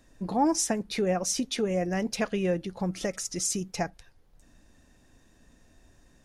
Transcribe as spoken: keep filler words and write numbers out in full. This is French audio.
Grand sanctuaire situé à l'intérieur du complexe de Sea Tepe.